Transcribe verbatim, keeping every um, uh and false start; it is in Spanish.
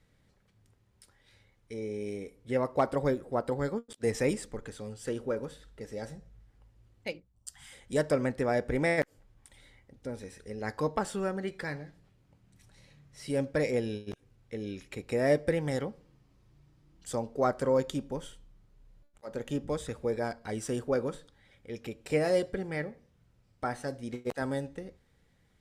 Eh, lleva cuatro, jue cuatro juegos de seis, porque son seis juegos que se hacen. Sí. Y actualmente va de primero. Entonces, en la Copa Sudamericana, siempre el, el que queda de primero son cuatro equipos. Cuatro equipos, se juega, hay seis juegos. El que queda de primero pasa directamente